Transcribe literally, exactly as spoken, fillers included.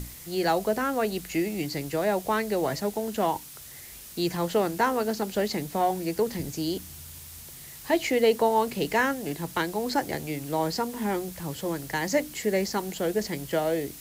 二樓嘅單位業主完成咗有關嘅維修工作，而投訴人單位嘅滲水情況亦都停止。喺處理個案期間，聯合辦公室人員耐心向投訴人解釋處理滲水嘅程序。